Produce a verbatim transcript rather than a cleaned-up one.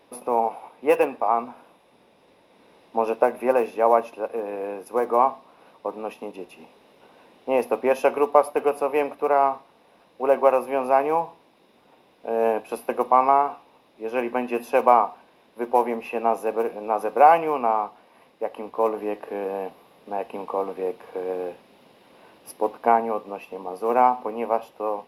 To jeden Pan może tak wiele zdziałać yy, złego odnośnie dzieci. Nie jest to pierwsza grupa, z tego co wiem, która uległa rozwiązaniu yy, przez tego Pana. Jeżeli będzie trzeba, wypowiem się na, zebr- na zebraniu, na jakimkolwiek, yy, na jakimkolwiek yy, spotkaniu odnośnie Mazura, ponieważ to